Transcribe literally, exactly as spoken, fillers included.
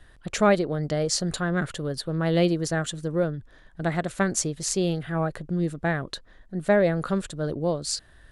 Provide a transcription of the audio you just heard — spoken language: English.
I tried it one day, some time afterwards, when my lady was out of the room, and I had a fancy for seeing how I could move about, and very uncomfortable it was.